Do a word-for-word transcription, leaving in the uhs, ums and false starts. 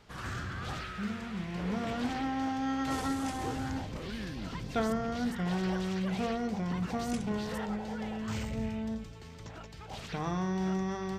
Dun, dun, dun, dun, dun, dun. Dun.